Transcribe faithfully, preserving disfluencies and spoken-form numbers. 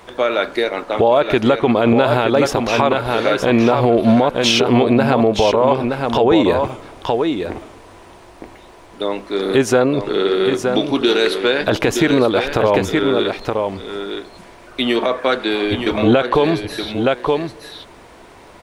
وأؤكد لكم أنها ليست حرب، إنه ماتش، إنها مباراة قوية قوية. إذن الكثير من الاحترام الكثير من الاحترام لكم لكم